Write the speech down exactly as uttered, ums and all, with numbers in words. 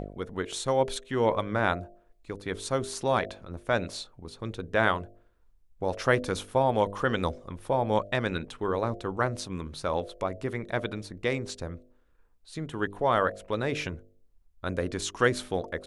with which so obscure a man, guilty of so slight an offence, was hunted down, while traitors far more criminal and far more eminent were allowed to ransom themselves by giving evidence against him, seemed to require explanation, and a disgraceful explanation.